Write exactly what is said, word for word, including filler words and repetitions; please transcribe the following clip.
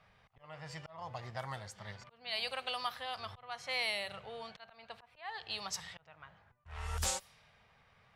Yo necesito algo para quitarme el estrés. Pues mira, yo creo que lo mejor va a ser un tratamiento facial y un masaje geotermal.